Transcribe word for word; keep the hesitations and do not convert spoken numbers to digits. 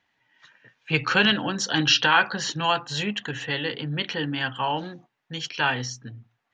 Wir können uns ein starkes Nord-Süd-Gefälle im Mittelmeerraum nicht leisten.